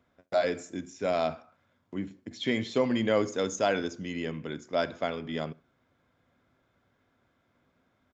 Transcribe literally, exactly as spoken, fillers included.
It's it's uh, we've exchanged so many notes outside of this medium, but it's glad to finally be on.